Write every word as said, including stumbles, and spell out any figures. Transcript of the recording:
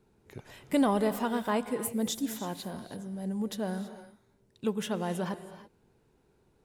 Okay. Genau, der Pfarrer Reike ist mein Stiefvater. Also meine Mutter logischerweise hat